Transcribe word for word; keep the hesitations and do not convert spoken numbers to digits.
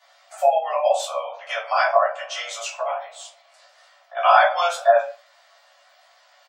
forward also to give my heart to Jesus Christ. And I was at